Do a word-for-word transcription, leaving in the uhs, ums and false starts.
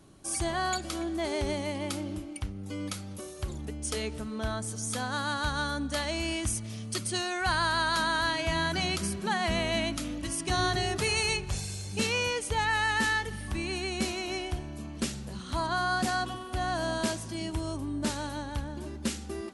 But take a mass of Sundays to try and explain it's gonna be easier to feel the heart of a thirsty woman.